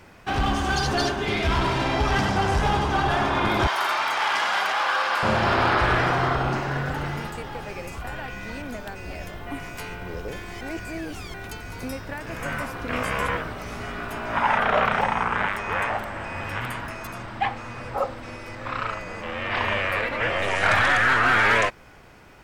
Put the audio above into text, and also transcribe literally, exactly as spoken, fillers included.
Me trae recuerdos tristes.